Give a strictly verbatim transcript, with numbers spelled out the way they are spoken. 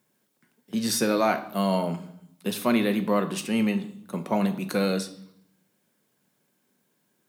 He just said a lot. Um, it's funny that he brought up the streaming component because